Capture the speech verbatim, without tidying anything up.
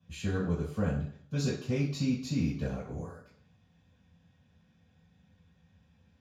Share it with a friend. Visit K T T dot org.